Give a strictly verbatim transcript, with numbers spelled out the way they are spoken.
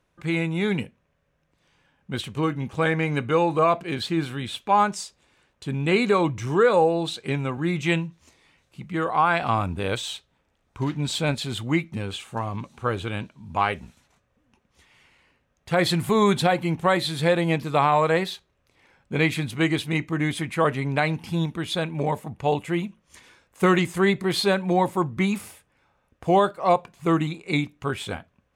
European Union. Mister Putin claiming the buildup is his response to NATO drills in the region. Keep your eye on this. Putin senses weakness from President Biden. Tyson Foods hiking prices heading into the holidays. The nation's biggest meat producer charging nineteen percent more for poultry, thirty-three percent more for beef, pork up thirty-eight percent.